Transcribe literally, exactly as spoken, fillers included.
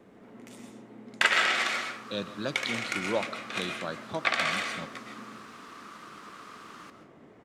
Add Black Ink Rock played by Pop Punk Snob.